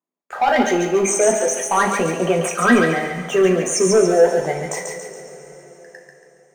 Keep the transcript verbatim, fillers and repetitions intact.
Prodigy resurfaced fighting against Iron Man during the Civil War event.